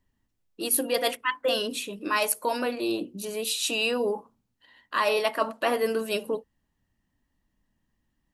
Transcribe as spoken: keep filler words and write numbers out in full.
e subir até de patente, mas como ele desistiu, aí ele acabou perdendo o vínculo.